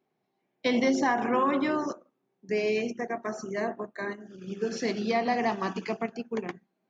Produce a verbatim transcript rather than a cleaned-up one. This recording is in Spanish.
El desarrollo de esta capacidad por cada individuo sería la gramática particular.